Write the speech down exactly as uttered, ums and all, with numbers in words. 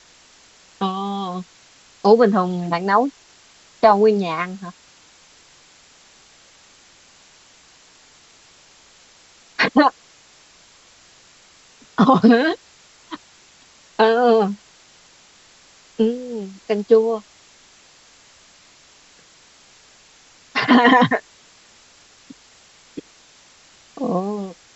Ờ. Ủa bình thường bạn nấu cho nguyên nhà ăn hả? Ủa? Ờ. Ừ, canh chua. Ồ.